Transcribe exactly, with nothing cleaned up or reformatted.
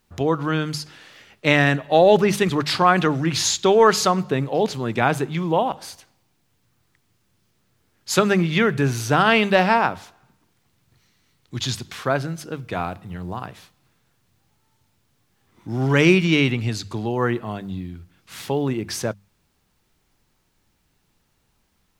boardrooms, and all these things. We're trying to restore something, ultimately, guys, that you lost. Something you're designed to have, which is the presence of God in your life, radiating his glory on you, fully accepted.